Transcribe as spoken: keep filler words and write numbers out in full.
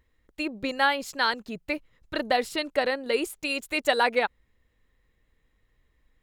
ਵਿਅਕਤੀ ਬਿਨਾਂ ਇਸ਼ਨਾਨ ਕੀਤੇ ਪ੍ਰਦਰਸ਼ਨ ਕਰਨ ਲਈ ਸਟੇਜ 'ਤੇ ਚੱਲਾ ਗਿਆ।